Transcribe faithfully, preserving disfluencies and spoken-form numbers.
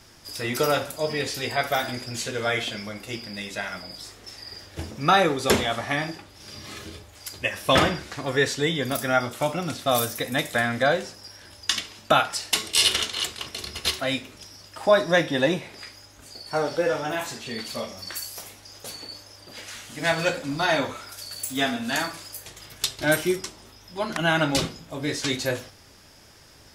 So you've got to obviously have that in consideration when keeping these animals. Males, on the other hand, they're fine. Obviously, you're not going to have a problem as far as getting egg bound goes, but they quite regularly have a bit of an attitude problem. You can have a look at the male Yemen now. Now, if you want an animal, obviously, to